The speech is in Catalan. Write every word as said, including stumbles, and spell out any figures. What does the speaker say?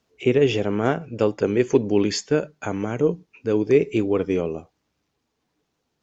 Era germà del també futbolista Amaro Dauder i Guardiola.